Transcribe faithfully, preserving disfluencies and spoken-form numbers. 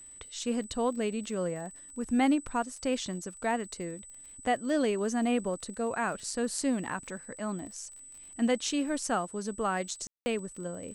She had told Lady Julia, with many protestations of gratitude, that Lily was unable to go out so soon after her illness, and that she herself was obliged to stay with Lily,